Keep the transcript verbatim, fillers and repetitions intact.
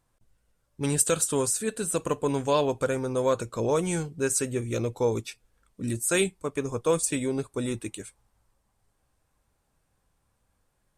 Міністерство освіти запропонувало перейменувати колонію, де сидів Янукович, у ліцей по підготовці юних політиків.